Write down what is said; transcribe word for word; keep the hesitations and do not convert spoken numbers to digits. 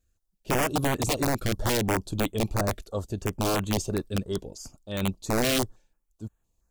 cannot even, it's not even comparable to the impact of the technologies that it enables. And to me, the